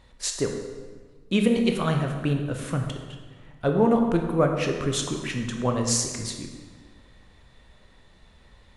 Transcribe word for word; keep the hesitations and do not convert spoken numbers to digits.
Still, even if I have been affronted, I will not begrudge a prescription to one as sick as you.